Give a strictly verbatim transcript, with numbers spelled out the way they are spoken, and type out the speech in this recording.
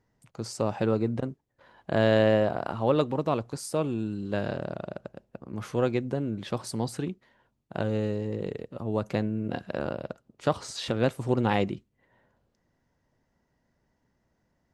قصة حلوة جدا. أه هقول لك برضه على قصة ل- مشهورة جدا لشخص مصري. أه هو كان أه شخص شغال في فرن عادي.